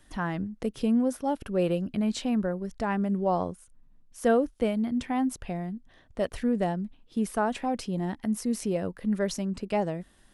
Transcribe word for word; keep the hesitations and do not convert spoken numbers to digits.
time the king was left waiting in a chamber with diamond walls, so thin and transparent that through them he saw Troutina and Soussio conversing together.